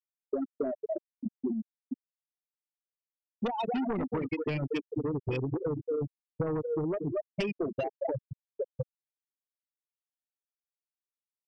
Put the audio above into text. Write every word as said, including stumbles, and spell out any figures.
Yeah, I do want to break it down just a little bit. So, let's table that.